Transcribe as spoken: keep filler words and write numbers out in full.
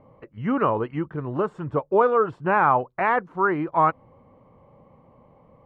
You know that you can listen to Oilers Now ad-free on